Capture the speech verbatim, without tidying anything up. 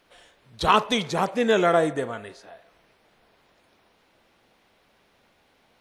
જાતિ જાતિને લડાઈ દેવાની સાહેબ.